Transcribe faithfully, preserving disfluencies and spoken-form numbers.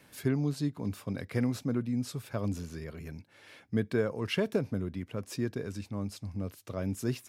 Filmmusik und von Erkennungsmelodien zu Fernsehserien. Mit der Old Shatterhand Melodie platzierte er sich neunzehnhundertdreiundsechzig